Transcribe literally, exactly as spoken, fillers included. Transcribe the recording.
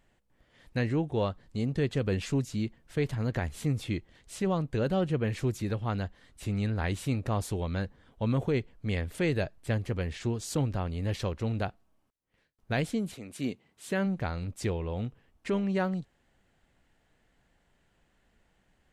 那如果您对这本书籍非常的感兴趣，希望得到这本书籍的话呢，请您来信告诉我们，我们会免费的将这本书送到您的手中的。来信请寄香港九龙中央